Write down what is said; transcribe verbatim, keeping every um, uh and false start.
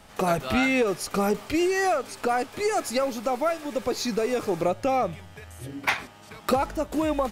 Капец, капец, капец. Я уже до Вайнвуда почти доехал, братан. Как такое